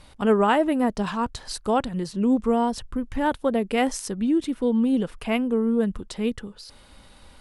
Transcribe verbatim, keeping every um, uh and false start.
On arriving at the hut, Scott and his lubras prepared for their guests a beautiful meal of kangaroo and potatoes.